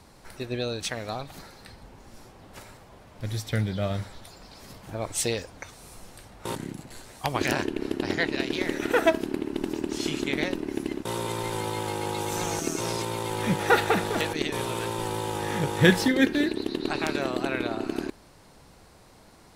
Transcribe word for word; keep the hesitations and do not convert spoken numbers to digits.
Did the ability to turn it on? I just turned it on. I don't see it. Oh my god! I heard it. I hear it. Did you hear it? hit me, hit me with it. Hit you with it? I don't know. I don't know.